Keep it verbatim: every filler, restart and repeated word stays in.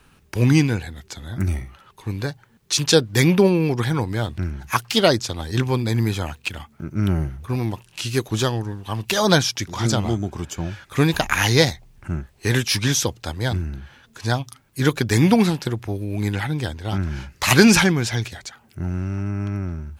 봉인을 해놨잖아요. 네. 그런데 진짜 냉동으로 해놓으면 음. 아키라 있잖아. 일본 애니메이션 아키라. 음. 그러면 막 기계 고장으로 하면 깨어날 수도 있고 음, 하잖아. 뭐, 뭐 그렇죠. 그러니까 아예 음. 얘를 죽일 수 없다면 음. 그냥 이렇게 냉동 상태로 봉인을 하는 게 아니라 음. 다른 삶을 살게 하자. 음.